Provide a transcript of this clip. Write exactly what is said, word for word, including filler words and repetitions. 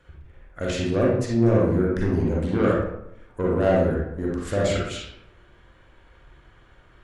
I should like to know your opinion of Europe, or rather, your professors.